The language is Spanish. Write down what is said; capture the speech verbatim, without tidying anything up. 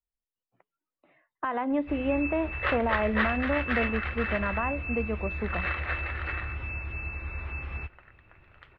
Al año siguiente cela el mando del distrito naval de Yokosuka.